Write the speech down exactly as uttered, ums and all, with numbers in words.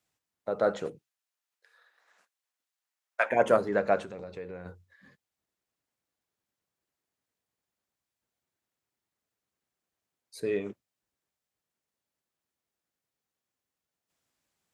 Tatacho. Tacacho, así, tacacho, tacacho, ahí está. Sí.